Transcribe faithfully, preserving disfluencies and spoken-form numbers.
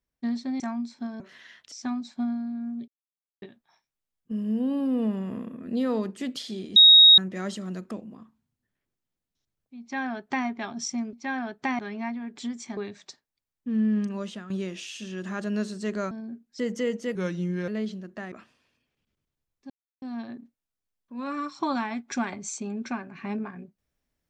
其实是那乡村，乡村哦，你有具体嗯比较喜欢的狗吗？比较有代表性、比较有代的，应该就是之前 Swift。嗯，我想也是，它真的是这个嗯，这这这个音乐类型的代表。对，不过他后来转型转的还蛮